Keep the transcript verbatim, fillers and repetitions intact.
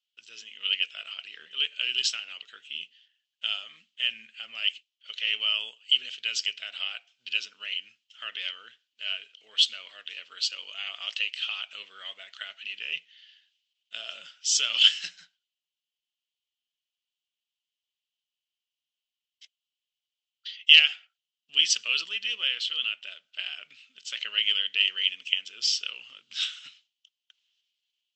it doesn't really get that hot here, at least not in Albuquerque. Um, and I'm like, okay, well, even if it does get that hot, it doesn't rain hardly ever, uh, or snow hardly ever. So I'll, I'll take hot over all that crap any day. Uh, so. Yeah, we supposedly do, but it's really not that bad. It's like a regular day rain in Kansas, so.